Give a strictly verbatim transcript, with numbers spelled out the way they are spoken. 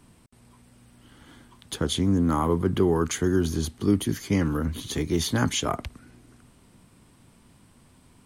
Touching the knob of a door triggers this Bluetooth camera to take a snapshot.